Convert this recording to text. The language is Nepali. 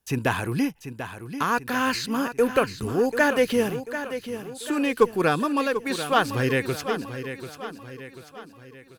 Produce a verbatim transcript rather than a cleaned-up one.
चिन्ताहरूले चिन्ताहरूले आकाशमा एउटा ढोका देखे अरे सुनेको कुरामा मलाई विश्वास भइरहेको छैन।